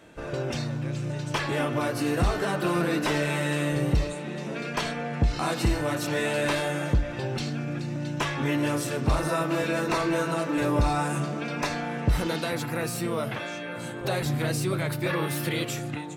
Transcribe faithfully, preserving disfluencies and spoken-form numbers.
Я потерял который день, один во тьме. Меня все позабыли, но мне наплевать. Она так же красива, так же красива, как в первую встречу.